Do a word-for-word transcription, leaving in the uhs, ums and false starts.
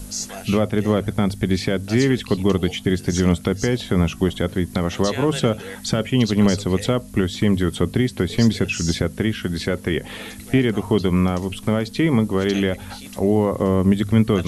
два три два пятнадцать пятьдесят девять, код города четыреста девяносто пять. Наш гость ответит на ваши вопросы. Сообщение принимается в WhatsApp плюс семь девятьсот три сто семьдесят шестьдесят три шестьдесят три. Перед уходом на выпуск новостей мы говорили о э, медикаментозном